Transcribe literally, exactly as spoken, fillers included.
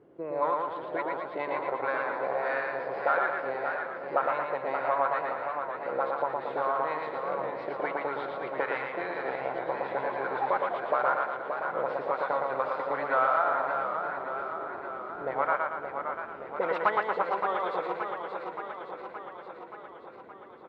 Molto tiene problemi la mente mejore las condiciones, circuitos diferentes, las condiciones de despacho para la situación de la seguridad mejorar. En España está pasando